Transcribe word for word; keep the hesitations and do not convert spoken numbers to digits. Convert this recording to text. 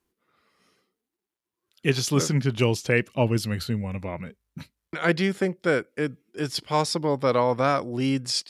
Yeah, just listening to Joel's tape always makes me want to vomit. I do think that it it's possible that all that leads